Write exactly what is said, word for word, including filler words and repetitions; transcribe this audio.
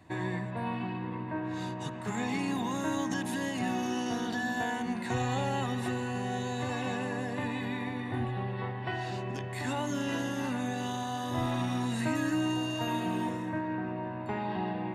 A grey world that veiled and covered the color